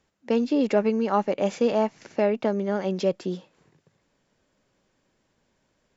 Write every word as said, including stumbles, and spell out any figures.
Benji is dropping me off at S A F Ferry Terminal and Jetty.